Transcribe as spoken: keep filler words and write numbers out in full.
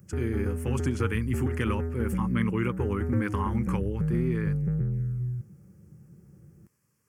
øh, forestille sig den i fuld galop øh, frem med en rytter på ryggen med dragen Kåre. Det, øh,